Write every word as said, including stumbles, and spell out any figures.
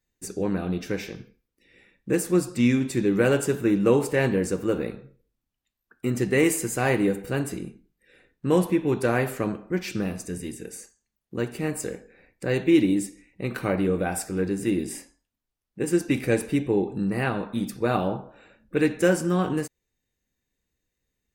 or malnutrition. This was due to the relatively low standards of living. In today's society of plenty, most people die from rich man's diseases, like cancer, diabetes, and cardiovascular disease. This is because people now eat well, but it does not necessarily